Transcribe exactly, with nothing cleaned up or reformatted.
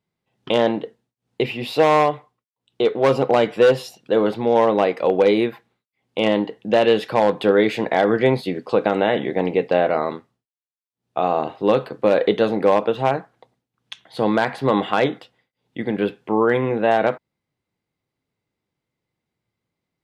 And if you saw, it wasn't like this. There was more like a wave, and that is called duration averaging. So if you click on that, you're going to get that um, uh, look, but it doesn't go up as high. So maximum height, you can just bring that up.